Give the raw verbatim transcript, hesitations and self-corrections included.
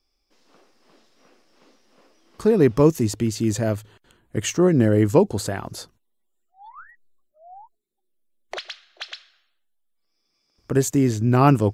Clearly, both these species have extraordinary vocal sounds. But it's these non-vocal